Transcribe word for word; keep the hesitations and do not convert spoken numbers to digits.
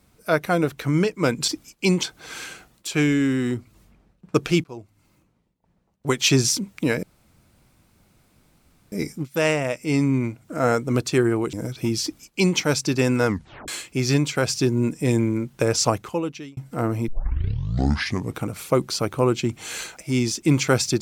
a kind of commitment into to the people, which is, you know, there in uh, the material, which you know, he's interested in them. He's interested in, in their psychology. Um, he's a kind of folk psychology. He's interested